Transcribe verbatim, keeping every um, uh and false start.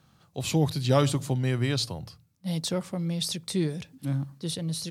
Of zorgt het juist ook voor meer weerstand? Nee, het zorgt voor meer structuur. Ja. Dus en de